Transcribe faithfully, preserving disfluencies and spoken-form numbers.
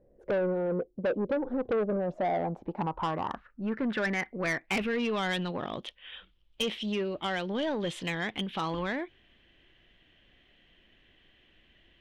fame that you don't have to live in Rose Island to become a part of. You can join it wherever you are in the world. If you are a loyal listener and follower,